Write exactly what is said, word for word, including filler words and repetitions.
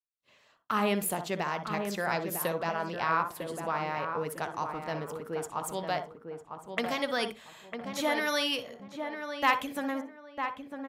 I am such a bad texter. I, I was so bad on the apps, which is why I always got off of them as quickly as possible. But I'm kind of like, generally, generally that can sometimes, that can sometimes